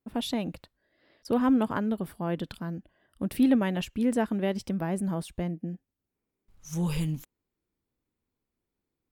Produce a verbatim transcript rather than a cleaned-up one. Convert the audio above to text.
verschenkt. So haben noch andere Freude dran. Und viele meiner Spielsachen werde ich dem Waisenhaus spenden. Wohin